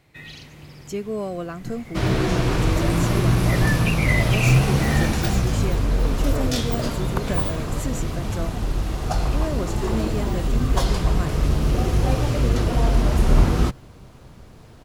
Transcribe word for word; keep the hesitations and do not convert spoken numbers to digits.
结果我狼吞虎咽地把这家吃完了，我使准时出现，却在那边足足等了四十分钟，因为我是他那边的第一个订坏。